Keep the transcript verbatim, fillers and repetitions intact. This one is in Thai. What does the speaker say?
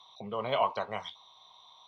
ผมโดนให้ออกจากงาน